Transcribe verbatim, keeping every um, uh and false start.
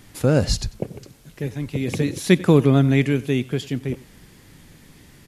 first. Okay, thank you. Yes, it's Sid Caudle. I'm leader of the Christian People.